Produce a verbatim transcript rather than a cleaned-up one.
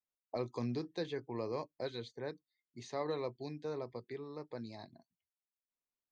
El conducte ejaculador és estret i s'obre a la punta de la papil·la peniana.